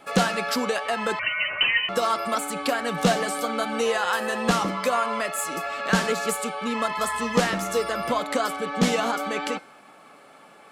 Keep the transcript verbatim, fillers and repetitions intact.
Deine Crew der Embe. Dort machst du keine Welle, sondern eher einen Abgang, Metzi. Ehrlich, es tut niemand, was du rappst. Seht ein Podcast mit mir, hat mir Klick.